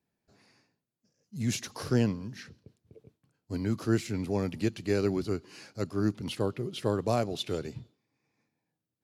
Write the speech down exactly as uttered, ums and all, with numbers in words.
used to cringe when new Christians wanted to get together with a, a group and start to start a Bible study.